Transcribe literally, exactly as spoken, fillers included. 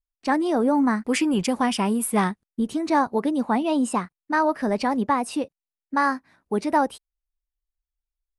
找你有用吗？不是，你这话啥意思啊？你听着，我跟你还原一下。妈，我渴了找你爸去。妈，我这道题。